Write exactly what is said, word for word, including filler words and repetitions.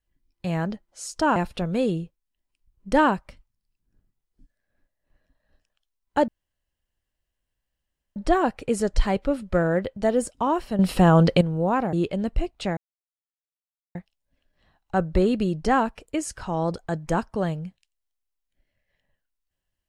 and stop after me. Duck. A duck is a type of bird that is often found in water in the picture. A baby duck is called a duckling.